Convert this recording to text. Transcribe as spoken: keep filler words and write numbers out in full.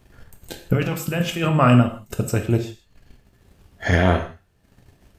Aber ich glaube, Slash wäre meiner, tatsächlich. Ja.